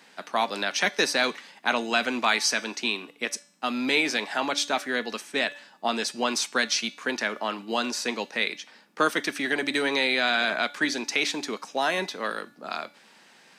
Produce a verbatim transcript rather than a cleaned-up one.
a problem. Now check this out at eleven by seventeen. It's amazing how much stuff you're able to fit on this one spreadsheet printout on one single page. Perfect if you're going to be doing a, uh, a presentation to a client or uh,